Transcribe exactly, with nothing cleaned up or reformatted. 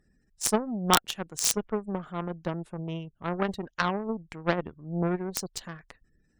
So much had the slipper of Muhammad done for me, I went in hourly dread of murderous attack.